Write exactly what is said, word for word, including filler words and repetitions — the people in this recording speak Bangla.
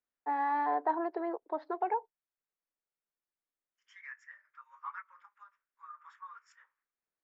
আহ তাহলে তুমি প্রশ্ন করো। ঠিক আছে, তো আমার প্রথম প- প্রশ্ন হচ্ছে